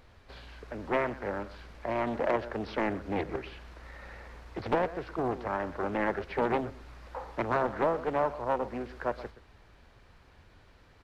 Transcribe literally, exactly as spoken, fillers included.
and grandparents, and as concerned neighbors. It's back to school time for America's children, and while drug and alcohol abuse cuts across